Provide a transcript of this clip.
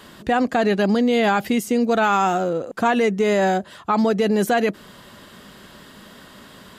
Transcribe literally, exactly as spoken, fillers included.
European, care rămâne a fi singura cale de a modernizare.